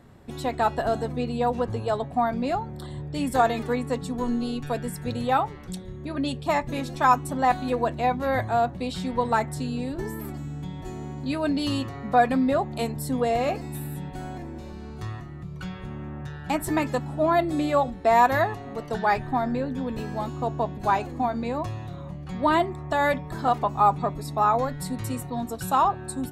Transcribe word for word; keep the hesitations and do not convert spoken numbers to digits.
Check out the other video with the yellow cornmeal. These are the ingredients that you will need for this video. You will need catfish, trout, tilapia, whatever uh, fish you would like to use. You will need buttermilk and two eggs. And to make the cornmeal batter with the white cornmeal, you will need one cup of white cornmeal, one third cup of all-purpose flour, two teaspoons of salt, two